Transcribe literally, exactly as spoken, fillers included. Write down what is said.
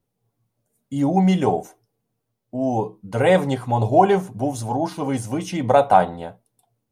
Іу-Мільов. У древніх монголів був зворушливий звичай братання.